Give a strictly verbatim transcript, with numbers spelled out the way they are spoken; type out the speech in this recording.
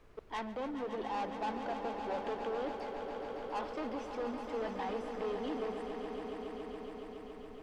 And then we will add one cup of water to it. After this turns to a nice gravy, let's